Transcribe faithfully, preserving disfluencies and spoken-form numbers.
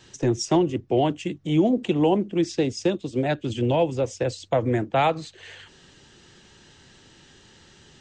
extensão de ponte e um quilômetro e seiscentos metros de novos acessos pavimentados.